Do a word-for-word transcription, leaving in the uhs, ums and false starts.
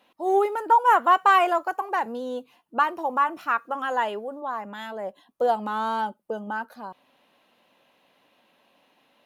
อุ๊ย มันต้องแบบว่าไปแล้วก็ต้องแบบมีบ้านพงบ้านพัก ต้องอะไรวุ่นวายมากเลย เปลืองมาก เปลืองมากค่ะ